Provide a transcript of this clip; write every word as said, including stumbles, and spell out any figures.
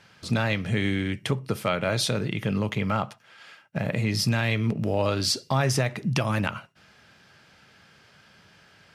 his name who took the photo so that you can look him up. Uh, his name was Isaac Diner.